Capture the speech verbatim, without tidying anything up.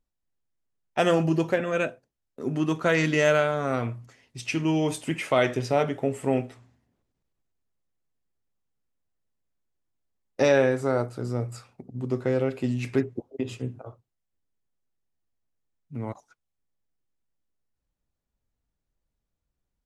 Ah, não, o Budokai não era. O Budokai ele era estilo Street Fighter, sabe? Confronto. É, exato, exato. O Budokai era arcade de PlayStation e tal. Nossa.